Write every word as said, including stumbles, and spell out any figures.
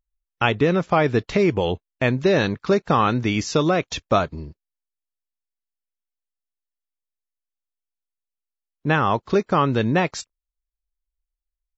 Identify the table and then click on the Select button. Now click on the Next